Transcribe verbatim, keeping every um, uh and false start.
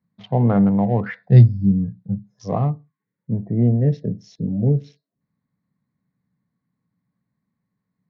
Ṣṣuma n ɣuct agim d tẓa n twinest d semmus.